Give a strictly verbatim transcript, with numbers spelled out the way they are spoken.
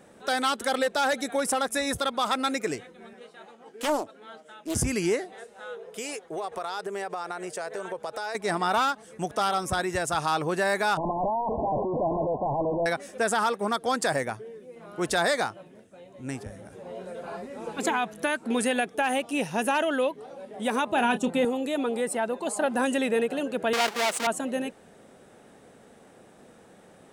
तैनात कर लेता है कि कोई सड़क से इस तरफ बाहर ना निकले। क्यों? इसीलिए कि वो अपराध में अब आना नहीं चाहते। उनको पता है कि हमारा मुख्तार अंसारी जैसा हाल हो जाएगा, हमारा जैसा हाल हो जाएगा। तो ऐसा हाल होना कौन चाहेगा? कोई चाहेगा? नहीं चाहेगा। अच्छा, अब तक मुझे लगता है कि हजारों लोग यहाँ पर आ चुके होंगे मंगेश यादव को श्रद्धांजलि देने के लिए, उनके परिवार को आश्वासन देने